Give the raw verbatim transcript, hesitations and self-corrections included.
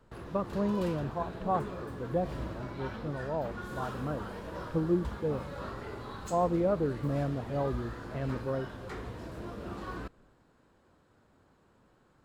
Buck Wingley and Hot Toster, the deckhands, were sent aloft by the mate to loose beds, while the others manned the halyards and the braces.